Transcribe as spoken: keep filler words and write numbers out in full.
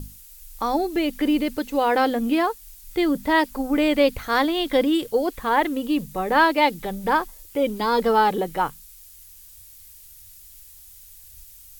अऊं बेकरी दे पचोआड़ा लंघेआ ते उत्थै कूड़े दे ठालें करी ओह् थाह्‌र मिगी बड़ा गै गंदा ते नागवार लग्गा।